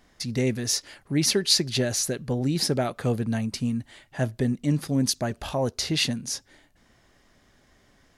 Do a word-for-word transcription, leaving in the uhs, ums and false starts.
Davis, research suggests that beliefs about COVID nineteen have been influenced by politicians.